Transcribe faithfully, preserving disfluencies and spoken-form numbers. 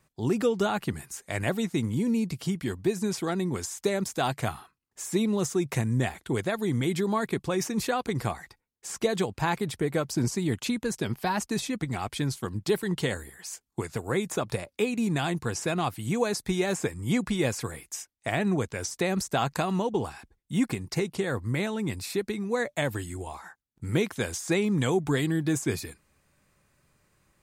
legal documents, and everything you need to keep your business running with Stamps dot com. Seamlessly connect with every major marketplace and shopping cart. Schedule package pickups and see your cheapest and fastest shipping options from different carriers, with rates up to eighty-nine percent off U S P S and U P S rates. And with the Stamps dot com mobile app, you can take care of mailing and shipping wherever you are. Make the same no-brainer decision.